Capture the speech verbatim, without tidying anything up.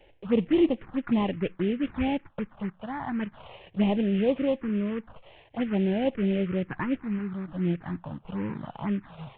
verbind het goed naar de eeuwigheid, et cetera. Maar we hebben een heel grote nood hè, vanuit, een heel grote angst, een heel grote nood aan controle. En